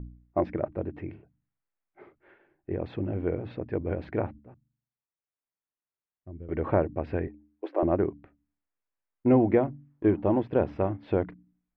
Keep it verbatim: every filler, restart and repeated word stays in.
Han skrattade till. Är jag så nervös att jag börjar skratta? Han behövde skärpa sig och stannade upp. Noga, utan att stressa, sökte